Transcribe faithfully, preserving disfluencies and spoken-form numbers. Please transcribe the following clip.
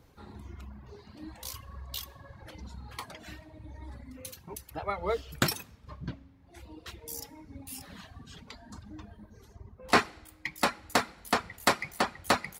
Oh, that won't work.